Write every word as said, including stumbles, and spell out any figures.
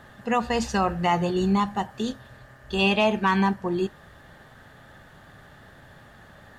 profesor de Adelina Patti, que era hermana política.